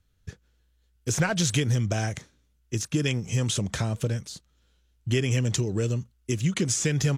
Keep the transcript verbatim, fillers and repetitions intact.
it's not just getting him back. It's getting him some confidence, getting him into a rhythm. If you can send him